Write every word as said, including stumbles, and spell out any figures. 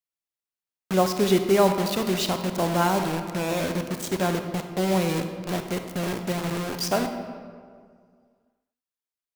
lorsque j'étais en posture de chien tête en bas, donc euh, le petit vers le profond et la tête euh, vers le sol.